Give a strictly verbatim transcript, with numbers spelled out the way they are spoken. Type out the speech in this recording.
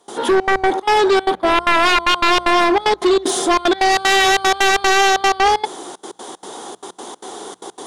قد قامت الصلاة